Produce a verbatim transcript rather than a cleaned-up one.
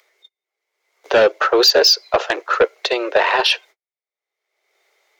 The process of encrypting the hash